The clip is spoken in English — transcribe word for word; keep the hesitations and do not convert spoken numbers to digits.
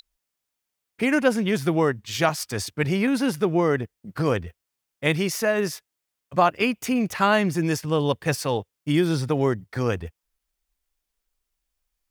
Peter doesn't use the word justice, but he uses the word good. And he says about eighteen times in this little epistle, he uses the word good.